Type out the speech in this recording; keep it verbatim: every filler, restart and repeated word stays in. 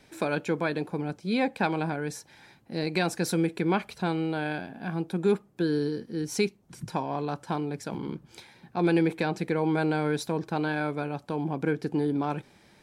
för att Joe Biden kommer att ge Kamala Harris eh, ganska så mycket makt. Han, eh, han tog upp i, i sitt tal att han liksom, ja men hur mycket han tycker om henne och hur stolt han är över att de har brutit ny mark.